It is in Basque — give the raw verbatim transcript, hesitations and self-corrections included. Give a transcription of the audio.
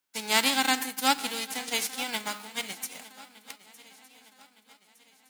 Zeinari garrantzitsuak iruditzen zaizkion emakumeen etxeak.